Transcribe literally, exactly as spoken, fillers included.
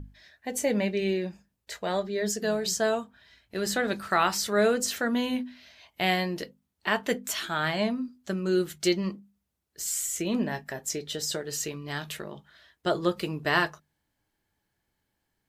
I'd say maybe twelve years ago or so. It was sort of a crossroads for me. And at the time, the move didn't seem that gutsy. It just sort of seemed natural. But looking back,